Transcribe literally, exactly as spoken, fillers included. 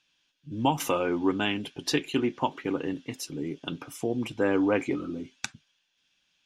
Motho remained particularly popular in Italy and performed there regularly.